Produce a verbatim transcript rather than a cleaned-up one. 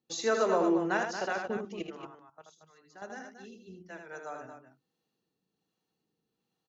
L'avaluació de l'alumnat serà contínua, personalitzada i integradora.